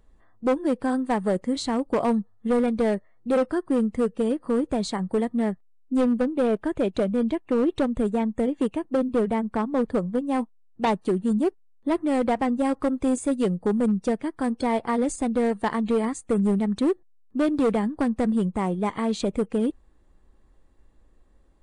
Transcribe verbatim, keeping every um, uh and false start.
Bốn người con và vợ thứ sáu của ông, Rolander, đều có quyền thừa kế khối tài sản của Lackner. Nhưng vấn đề có thể trở nên rắc rối trong thời gian tới vì các bên đều đang có mâu thuẫn với nhau. Bà chủ duy nhất, Lackner đã bàn giao công ty xây dựng của mình cho các con trai Alexander và Andreas từ nhiều năm trước, nên điều đáng quan tâm hiện tại là ai sẽ thừa kế.